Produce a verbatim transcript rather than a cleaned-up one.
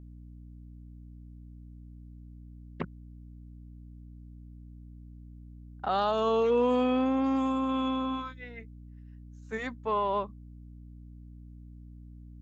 Ay, sí, po.